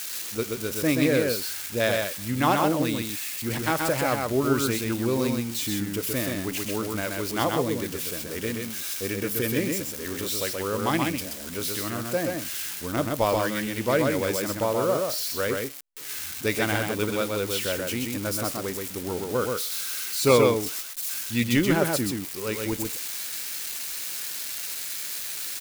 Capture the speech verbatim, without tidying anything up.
The, the, the, the thing, thing is that you not, not only, you have, have to have borders that you're willing to defend, which MortaNet was not willing to defend. They didn't, they didn't defend anything. They were just like, we're a mining town. We're just doing our thing. We're not bothering anybody. Nobody's going to bother us, right? They kind of have the live and let live strategy, and that's not the way the world works. So you do have to, like, with